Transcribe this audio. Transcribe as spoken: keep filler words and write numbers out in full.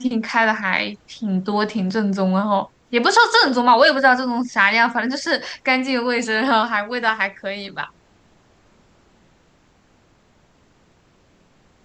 厅开的还挺多，挺正宗，然后也不是说正宗吧，我也不知道正宗啥样，反正就是干净卫生，然后还味道还可以吧。